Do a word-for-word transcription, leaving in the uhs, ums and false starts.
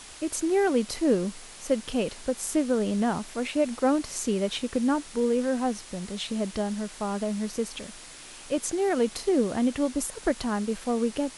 "It's nearly two," said Kate, but civilly enough, for she had grown to see that she could not bully her husband as she had done her father and her sister. "It's nearly two, and it will be supper time before we get